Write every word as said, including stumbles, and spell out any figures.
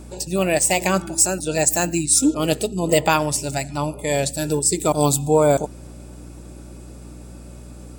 Puis nous, on a cinquante pour cent du restant des sous. On a toutes nos dépenses, là. Fait que donc, euh, c'est un dossier qu'on se bat. Euh,